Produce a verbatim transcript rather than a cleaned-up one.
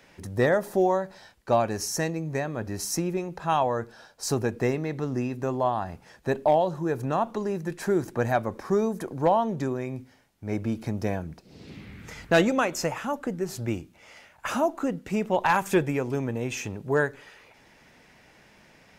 Therefore, God is sending them a deceiving power so that they may believe the lie, that all who have not believed the truth but have approved wrongdoing may be condemned. Now you might say, how could this be? How could people after the Illumination, where